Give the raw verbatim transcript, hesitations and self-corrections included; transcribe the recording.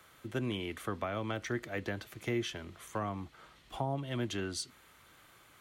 the need for biometric identification from palm images